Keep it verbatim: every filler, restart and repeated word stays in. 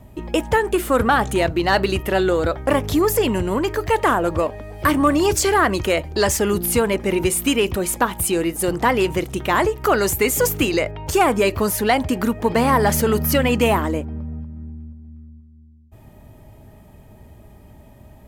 e tanti formati abbinabili tra loro, racchiusi in un unico catalogo. Armonie Ceramiche, la soluzione per rivestire i tuoi spazi orizzontali e verticali con lo stesso stile. Chiedi ai consulenti Gruppo Bea la soluzione ideale.